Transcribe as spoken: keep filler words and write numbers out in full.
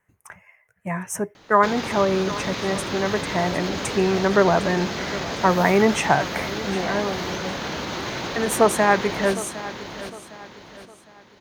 Yeah, so Dawn and Kelly checking us to number ten, and team number eleven are Ryan and Chuck in the Island. And it's so sad because